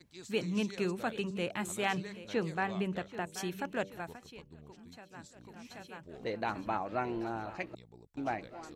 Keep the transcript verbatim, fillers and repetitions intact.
Viện Nghiên cứu và Kinh tế a sê an, trưởng ban biên tập tạp chí Pháp luật và Phát triển cũng cho rằng, cũng cho rằng để đảm bảo rằng khách minh bạch